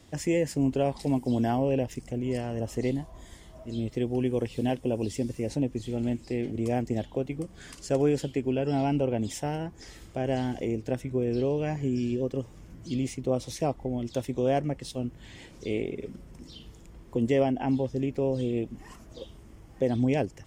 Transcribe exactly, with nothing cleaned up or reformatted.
Así es, es un trabajo mancomunado de la Fiscalía de La Serena, el Ministerio Público Regional con la Policía de Investigaciones, principalmente Brigada Antinarcóticos. Se ha podido desarticular una banda organizada para el tráfico de drogas y otros ilícitos asociados, como el tráfico de armas, que son eh, conllevan ambos delitos eh, penas muy altas.